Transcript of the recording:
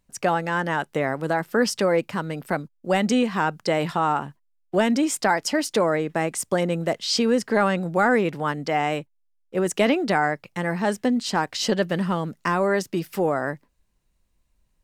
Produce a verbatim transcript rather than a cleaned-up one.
what's going on out there with our first story coming from Wendy Habde-Ha. Wendy starts her story by explaining that she was growing worried one day. It was getting dark, and her husband Chuck should have been home hours before.